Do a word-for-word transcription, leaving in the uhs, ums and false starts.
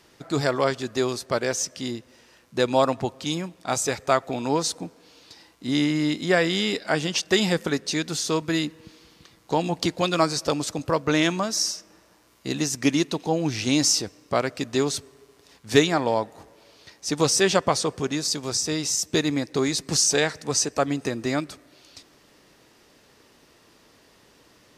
que o relógio de Deus parece que demora um pouquinho a acertar conosco, e, e aí a gente tem refletido sobre como que quando nós estamos com problemas, eles gritam com urgência para que Deus venha logo. Se você já passou por isso, se você experimentou isso, por certo, você está me entendendo.